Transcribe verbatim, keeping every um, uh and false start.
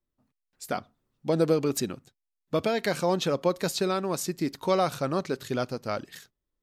סתם, בוא נדבר ברצינות. בפרק האחרון של הפודקאסט שלנו עשיתי את כל ההכנות לתחילת התהליך.